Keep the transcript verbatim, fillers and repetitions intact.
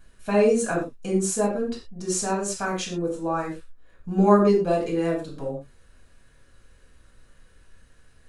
phase of incipient dissatisfaction with life, morbid but inevitable.